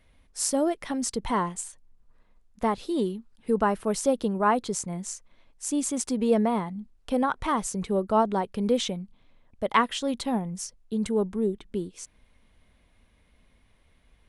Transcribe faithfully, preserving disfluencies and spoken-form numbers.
So it comes to pass that he who by forsaking righteousness ceases to be a man cannot pass into a godlike condition, but actually turns into a brute beast.